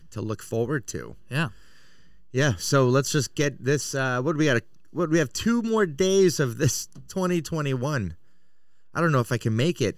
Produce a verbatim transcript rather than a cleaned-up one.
to look forward to. Yeah. Yeah. So let's just get this. Uh, what do we got? What we have two more days of this twenty twenty-one. I don't know if I can make it.